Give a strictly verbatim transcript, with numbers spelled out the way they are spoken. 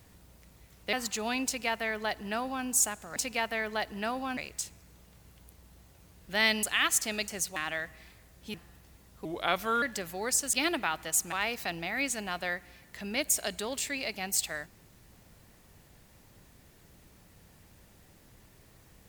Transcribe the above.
As joined together, let no one separate. Together, let no one separate. Then asked him his matter. He, whoever divorces again about this wife and marries another, commits adultery against her.